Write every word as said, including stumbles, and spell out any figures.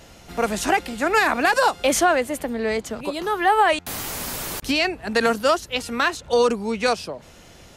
Profesora, que yo no he hablado. Eso a veces también lo he hecho. Que yo no hablaba y... ¿Quién de los dos es más orgulloso?